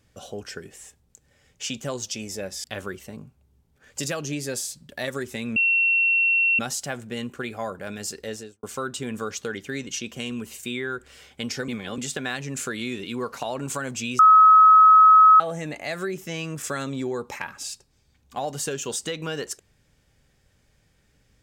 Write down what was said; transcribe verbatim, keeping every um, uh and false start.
the whole truth. She tells Jesus everything. To tell Jesus everything must have been pretty hard, um, as, as is referred to in verse thirty-three, that she came with fear and trembling. Just imagine for you that you were called in front of Jesus, tell him everything from your past, all the social stigma that's